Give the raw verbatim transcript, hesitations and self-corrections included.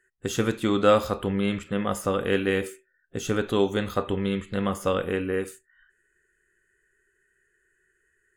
לשבט יהודה חתומים שנים עשר אלף, לשבט ראובן חתומים שנים עשר אלף,